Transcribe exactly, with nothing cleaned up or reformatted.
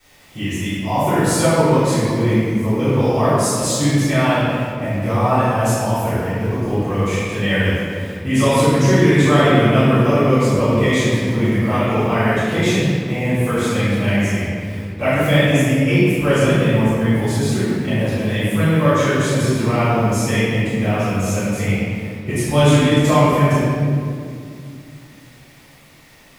He is the author of several books, including The Liberal Arts, A Student's Guide, and God as Author, A Biblical Approach to Narrative. He's also contributed his writing to a number of other books and publications, including the Chronicle of Higher Education and First Things Magazine. Doctor Fenn is the eighth president in North Greenville's history and has been a friend of our church since its arrival in the state in two thousand seventeen. It's a pleasure to get to talk with him today.